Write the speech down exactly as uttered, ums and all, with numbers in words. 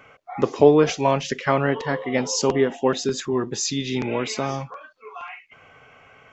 The Polish launched a counterattack against Soviet forces who were besieging Warsaw.